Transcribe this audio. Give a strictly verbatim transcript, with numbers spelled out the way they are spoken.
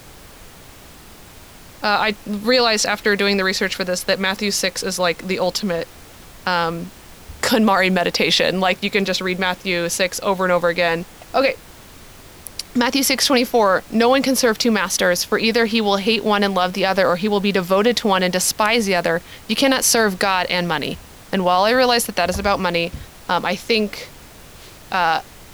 Uh, I realized after doing the research for this that Matthew six is like the ultimate um, KonMari meditation. Like, you can just read Matthew six over and over again. Okay. Matthew six twenty-four, no one can serve two masters, for either he will hate one and love the other, or he will be devoted to one and despise the other. You cannot serve God and money. And while I realize that that is about money, um, I think uh,